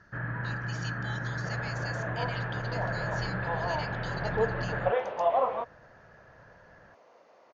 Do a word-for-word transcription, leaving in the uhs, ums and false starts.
Participó doce veces en el Tour de Francia como director deportivo.